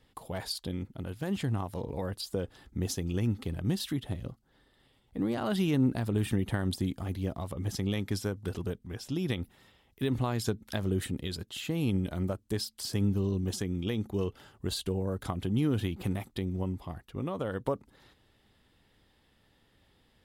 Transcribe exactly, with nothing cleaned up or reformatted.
quest in an adventure novel, or it's the missing link in a mystery tale. In reality, in evolutionary terms, the idea of a missing link is a little bit misleading. It implies that evolution is a chain and that this single missing link will restore continuity, connecting one part to another. But